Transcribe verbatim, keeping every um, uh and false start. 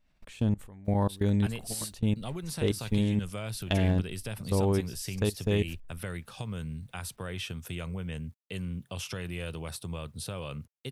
for more real news quarantine. I wouldn't say stay it's like tuned. a universal dream, but it is definitely something that seems to safe. be a very common aspiration for young women in Australia, the Western world, and so on. It